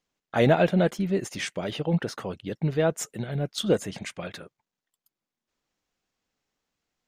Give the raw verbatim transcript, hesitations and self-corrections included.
Eine Alternative ist die Speicherung des korrigierten Werts in einer zusätzlichen Spalte.